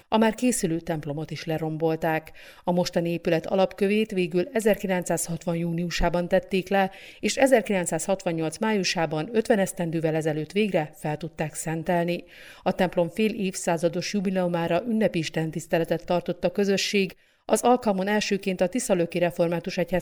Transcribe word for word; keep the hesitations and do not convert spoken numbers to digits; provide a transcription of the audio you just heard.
A már készülő templomot is lerombolták. A mostani épület alapkövét végül ezerkilencszázhatvan júniusában tették le, és ezerkilencszázhatvannyolc májusában ötven esztendővel ezelőtt végre fel tudták szentelni. A templom fél évszázados jubileumára ünnepi istentiszteletet tartott a közösség. Az alkalmon elsőként a Tiszalöki Református Egyház